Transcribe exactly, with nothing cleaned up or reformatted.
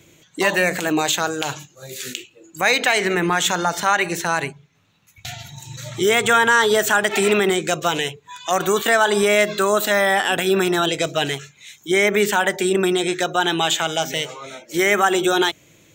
ये देख ले माशाल्लाह, वाइट आइज में माशाल्लाह सारी की सारी। ये जो है ना ये साढ़े तीन महीने की गब्बन है, और दूसरे वाली ये दो से अढ़ाई महीने वाली गब्बन है। ये भी साढ़े तीन महीने की गब्बन है माशाल्लाह से। ये वाली जो है ना